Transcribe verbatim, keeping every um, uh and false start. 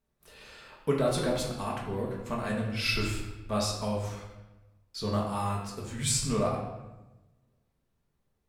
Und dazu gab es ein Artwork von einem Schiff, was auf so einer Art Wüsten- oder